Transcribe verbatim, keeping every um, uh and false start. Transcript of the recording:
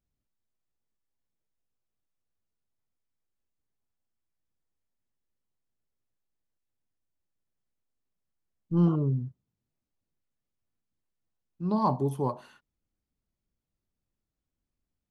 嗯，那不错。